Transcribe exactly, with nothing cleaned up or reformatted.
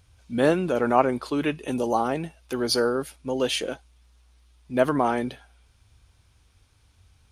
Men that are not included in the line, the reserve, militia. Never mind.